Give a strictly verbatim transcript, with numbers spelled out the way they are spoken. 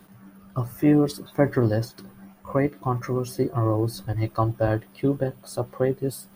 A fierce Federalist, great controversy arose when he compared Quebec's separatists